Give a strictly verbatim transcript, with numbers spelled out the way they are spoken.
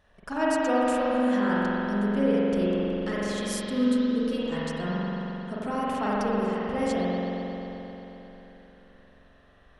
The cards dropped from her hand on the billiard table, and she stood looking at them, her pride fighting with her pleasure.